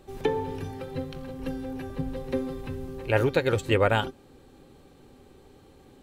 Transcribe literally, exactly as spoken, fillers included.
La ruta que los llevará